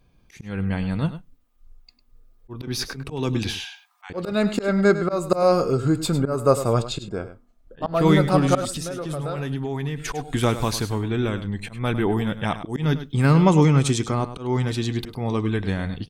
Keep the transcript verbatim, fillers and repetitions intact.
düşünüyorum yan yana. Burada bir sıkıntı olabilir. O dönemki Emre biraz daha hırçın, biraz daha savaşçıydı. Ama İki oyun kurucu iki sekiz numara gibi oynayıp çok güzel pas yapabilirlerdi. Mükemmel bir oyun. Ya oyun inanılmaz oyun açıcı, kanatları oyun açıcı bir takım olabilirdi yani.